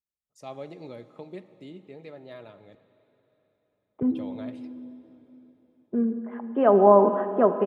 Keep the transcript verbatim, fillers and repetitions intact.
So với những người không biết tí tiếng Tây Ban Nha là người Ừm. chuẩn ngay. Ừm, kiểu, ờ, kiểu, cái